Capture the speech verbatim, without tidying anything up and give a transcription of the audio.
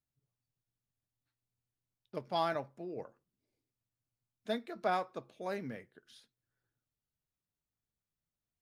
the Final Four. Think about the playmakers.